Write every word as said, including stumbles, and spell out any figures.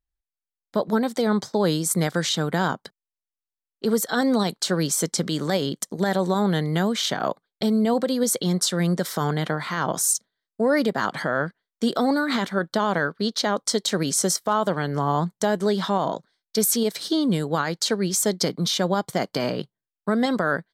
But one of their employees never showed up. It was unlike Teresa to be late, let alone a no-show, and nobody was answering the phone at her house. Worried about her, the owner had her daughter reach out to Teresa's father-in-law, Dudley Hall, to see if he knew why Teresa didn't show up that day. Remember,